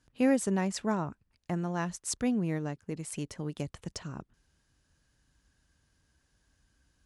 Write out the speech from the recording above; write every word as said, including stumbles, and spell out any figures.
Here is a nice rock, and the last spring we are likely to see till we get to the top.